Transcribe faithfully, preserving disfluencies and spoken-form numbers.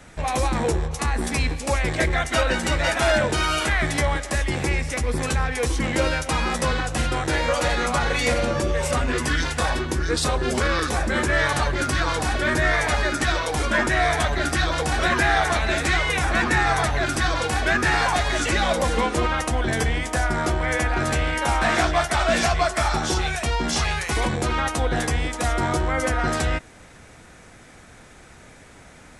Abajo, así fue que cambió el itinerario. Me dio inteligencia con sus labios chulos. Le bajado latino negro del barrio. Esa negrita, esa mujer, menea pa' que el diablo, menea pa' que el diablo, menea pa' que el diablo, menea pa' que el diablo, menea pa' que el diablo, menea pa' que el diablo. Como una culebrita, mueve la liga. Venga pa' acá, venga pa' acá. Como una culebrita, mueve la liga.